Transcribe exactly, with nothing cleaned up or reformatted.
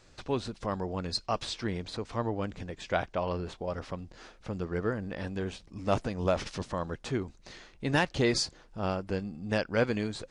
suppose that farmer one is upstream, so farmer one can extract all of this water from from the river, and and there's nothing left for farmer two. In that case, uh, the net revenues